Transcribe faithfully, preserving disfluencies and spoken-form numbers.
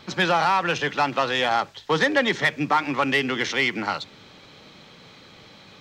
Das miserable Stück Land, was ihr hier habt. Wo sind denn die fetten Banken, von denen du geschrieben hast?